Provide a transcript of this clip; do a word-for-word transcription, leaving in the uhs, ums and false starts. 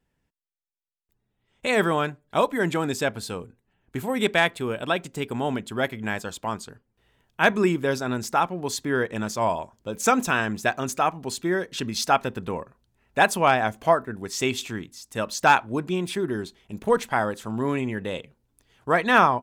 Hey everyone, I hope you're enjoying this episode. Before we get back to it, I'd like to take a moment to recognize our sponsor. I believe there's an unstoppable spirit in us all, but sometimes that unstoppable spirit should be stopped at the door. That's why I've partnered with Safe Streets to help stop would-be intruders and porch pirates from ruining your day. Right now,